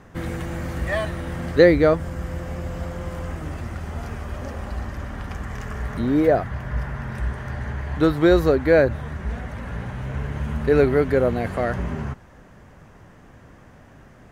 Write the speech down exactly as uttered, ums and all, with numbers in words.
Yeah. There you go. Yeah. Those wheels look good. They look real good on that car.